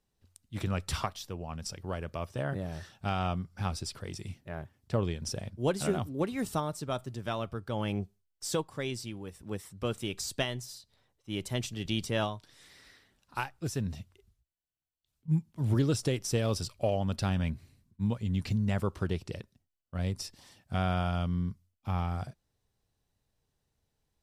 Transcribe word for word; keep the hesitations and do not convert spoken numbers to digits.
you can like touch the one. It's like right above there. Yeah. Um, house is crazy. Yeah. Totally insane. What is your, know. what are your thoughts about the developer going so crazy with, with both the expense, the attention to detail? I listen, real estate sales is all in the timing, and you can never predict it. Right. Um, uh,